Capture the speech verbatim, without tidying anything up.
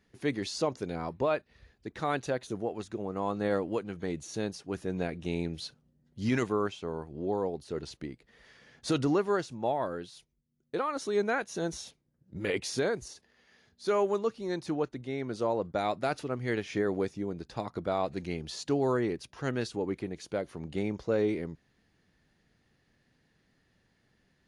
figure something out. But the context of what was going on there wouldn't have made sense within that game's universe or world, so to speak. So Deliver Us Mars, it honestly, in that sense, makes sense. So when looking into what the game is all about, that's what I'm here to share with you and to talk about the game's story, its premise, what we can expect from gameplay, and